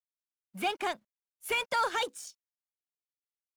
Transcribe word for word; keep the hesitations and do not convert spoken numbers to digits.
全艦戦闘配置。